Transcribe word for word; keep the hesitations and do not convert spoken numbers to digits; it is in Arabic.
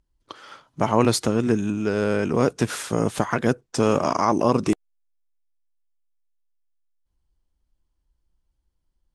بحاول استغل ال- الوقت في في حاجات على الارض.